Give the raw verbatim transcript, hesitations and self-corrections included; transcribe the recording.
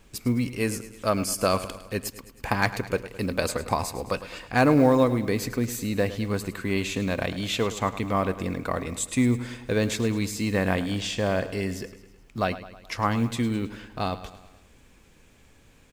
This movie is um, stuffed. It's packed, but in the best way possible. But Adam Warlock, we basically see that he was the creation that Aisha was talking about at the end of Guardians two. Eventually, we see that Aisha is like trying to uh,